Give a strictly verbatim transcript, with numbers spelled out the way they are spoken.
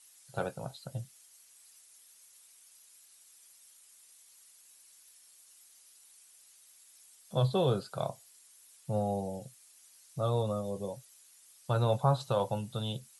食べてましたね。あ、そうですか。おー、なるほど、なるほど。まあでもパスタは本当に